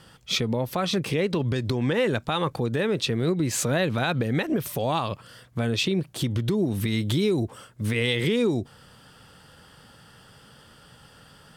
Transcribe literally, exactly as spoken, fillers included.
שבהופעה של קריאייטור, בדומה לפעם הקודמת שהם היו בישראל, והיה באמת מפואר, ואנשים כיבדו והגיעו והריעו,